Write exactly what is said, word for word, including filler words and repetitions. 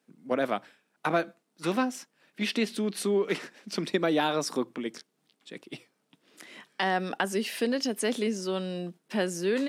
whatever. Aber sowas? Wie stehst du zu, zum Thema Jahresrückblick, Jackie? Ähm, also ich finde tatsächlich so einen persönlichen